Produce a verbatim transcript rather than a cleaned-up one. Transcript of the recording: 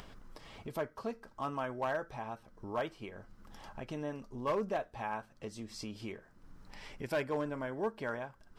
If I click on my wire path right here, I can then load that path as you see here. If I go into my work area,